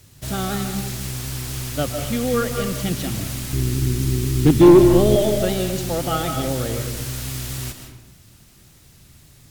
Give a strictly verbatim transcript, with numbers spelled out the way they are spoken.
Time, the pure intention to do all things for thy glory.